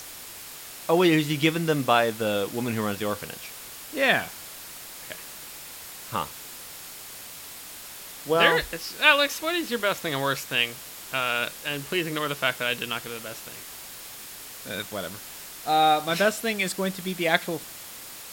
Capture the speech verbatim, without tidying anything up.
Oh, wait, is he given them by the woman who runs the orphanage? Yeah. Okay. Huh. Well... Alex, what is your best thing and worst thing? Uh, and please ignore the fact that I did not get the best thing. Uh, whatever. Uh, my best thing is going to be the actual